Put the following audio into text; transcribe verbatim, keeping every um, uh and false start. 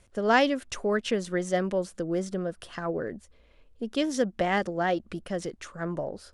The light of torches resembles the wisdom of cowards. It gives a bad light because it trembles.